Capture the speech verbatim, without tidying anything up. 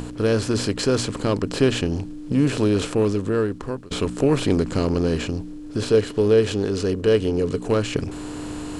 But as this excessive competition usually is for the very purpose of forcing the combination, this explanation is a begging of the question.